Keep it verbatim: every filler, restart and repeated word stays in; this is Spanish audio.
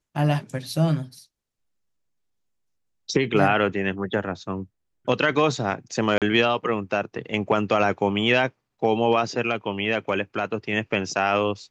a las personas. Sí, Ya. claro, tienes mucha razón. Otra cosa, se me había olvidado preguntarte, en cuanto a la comida, ¿cómo va a ser la comida? ¿Cuáles platos tienes pensados?